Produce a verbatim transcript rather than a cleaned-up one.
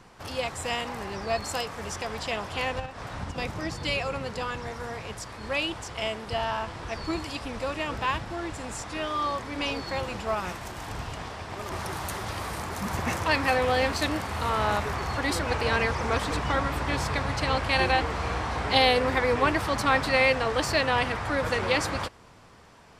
E X N, the website for Discovery Channel Canada. It's my first day out on the Don River. It's great, and uh, I proved that you can go down backwards and still remain fairly dry. I'm Heather Williamson, uh, producer with the On-Air Promotions Department for Discovery Channel Canada, and we're having a wonderful time today, and Alyssa and I have proved that yes, we can.